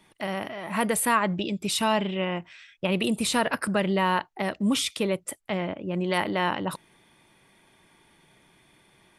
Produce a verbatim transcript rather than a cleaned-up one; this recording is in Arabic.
آه هذا ساعد بانتشار آه يعني بانتشار أكبر لمشكلة آه يعني ل